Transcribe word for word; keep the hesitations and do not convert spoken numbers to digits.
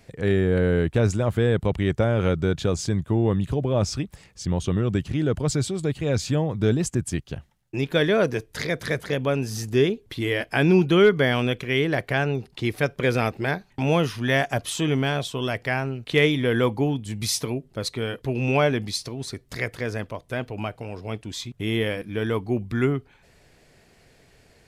Et euh, Cazelet, en fait, propriétaire de Chelsea and Co microbrasserie. Simon Saumur décrit le processus de création de l'esthétique. Nicolas a de très, très, très bonnes idées. Puis euh, à nous deux, ben, on a créé la canne qui est faite présentement. Moi, je voulais absolument sur la canne qu'il y ait le logo du bistrot. Parce que pour moi, le bistrot, c'est très, très important. Pour ma conjointe aussi. Et euh, le logo bleu,